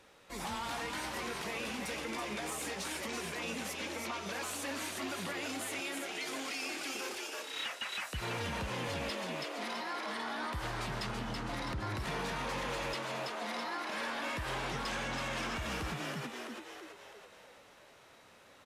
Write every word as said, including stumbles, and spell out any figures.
Heartache from the pain, taking my message from the veins, speaking my lessons from the brain, seeing the beauty through the